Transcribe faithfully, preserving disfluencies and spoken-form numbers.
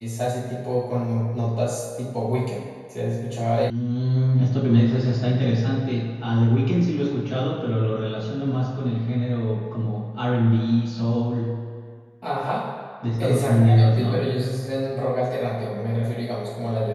Es así tipo con no- notas tipo Weekend. ¿Se has escuchado de él? Mm, esto que me dices está interesante. A The Weeknd sí lo he escuchado, pero lo relaciono más con el género como R and B, soul Ajá, de Estados Unidos, exactamente, pero ¿no? ellos es en rock alternativo. Me refiero, digamos, como la